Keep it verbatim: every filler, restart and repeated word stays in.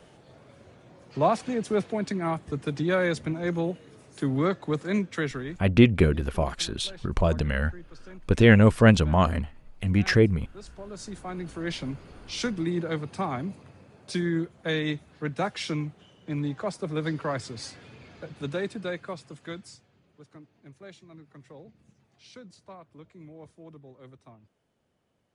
Lastly, it's worth pointing out that the D A has been able to work within Treasury. I did go to the Foxes, replied the mayor, but they are no friends of mine and betrayed me. This policy finding fruition should lead over time to a reduction in the cost of living crisis. The day-to-day cost of goods, with con- inflation under control, should start looking more affordable over time.